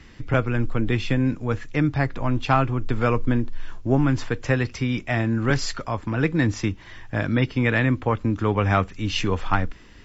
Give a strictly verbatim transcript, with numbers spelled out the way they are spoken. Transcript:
prevalent condition with impact on childhood development, women's fertility and risk of malignancy, uh, making it an important global health issue of high